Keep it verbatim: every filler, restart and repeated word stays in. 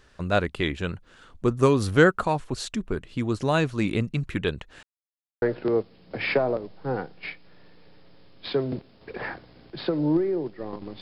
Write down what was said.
on that occasion, but though Zverkov was stupid, he was lively and impudent. Going through a, a shallow patch, some, some real drama.